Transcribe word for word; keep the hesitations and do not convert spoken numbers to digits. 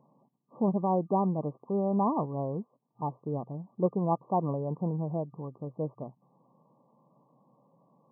"What have I done that is queer now, Rose?" asked the other, looking up suddenly and turning her head towards her sister.